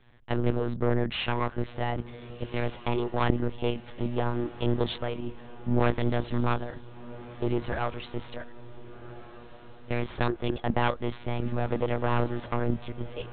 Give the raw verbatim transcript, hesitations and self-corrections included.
A Rimos Bernard Shaw, who said, "If there is anyone who hates a young English lady more than does her mother, it is her elder sister." There is something about this saying, however, that arouses our antipathy.